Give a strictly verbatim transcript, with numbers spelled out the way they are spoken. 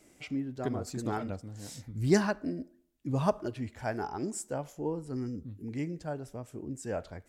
Schmiede damals genau, genannt. Anders, ne? Ja. Wir hatten überhaupt natürlich keine Angst davor, sondern mhm. im Gegenteil, das war für uns sehr attraktiv.